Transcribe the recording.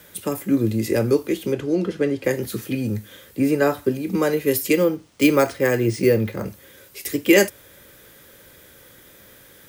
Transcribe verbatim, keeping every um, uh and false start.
Das Paar Flügel, die es ihr ermöglicht, mit hohen Geschwindigkeiten zu fliegen, die sie nach Belieben manifestieren und dematerialisieren kann. Sie trägt jeder